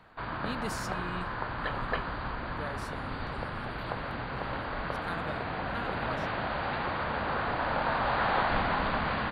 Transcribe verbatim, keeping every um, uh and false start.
Need to see um, Bryce Young. It's kind of a kind of a question.